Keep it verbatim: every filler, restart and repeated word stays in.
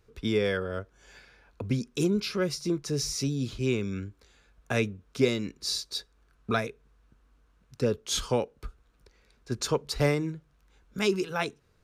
Pereira. It'll be interesting to see him against like the top, the top ten, maybe like